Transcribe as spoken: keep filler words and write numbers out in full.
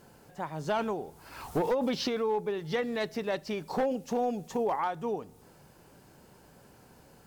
تحزنوا وأبشروا بالجنة التي كنتم توعدون.